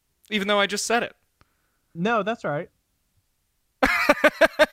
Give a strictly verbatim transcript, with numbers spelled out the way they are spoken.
Even though I just said it. No, that's right.